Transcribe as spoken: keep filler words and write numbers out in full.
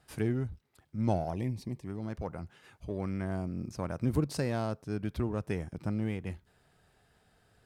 fru Malin, som inte vill vara med i podden, hon eh, sa det att nu får du inte säga att du tror att det är, utan nu är det